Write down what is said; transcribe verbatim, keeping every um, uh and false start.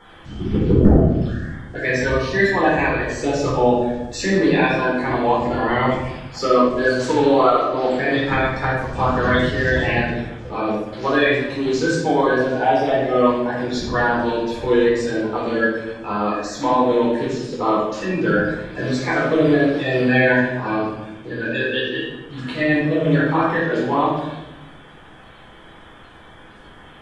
Okay, so here's what I have accessible to me as I'm kind of walking around. So there's this little, uh, little fanny pack type of pocket right here, and uh, what I can use this for is as I go, I can just grab little twigs and other uh, small little pieces of tinder and just kind of put them in, in there. Um, you know, it, it, it, you can put them in your pocket as well.